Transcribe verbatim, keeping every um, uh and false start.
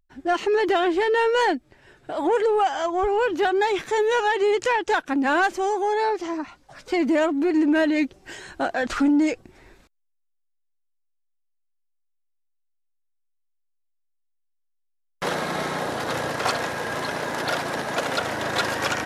أحمد عشان من غول غول جرنا يخمي غادي تعتقنا ثغورة اختي ربي الملك تكوني